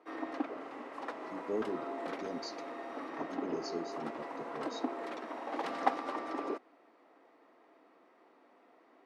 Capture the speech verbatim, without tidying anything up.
He voted against the legalization of divorce.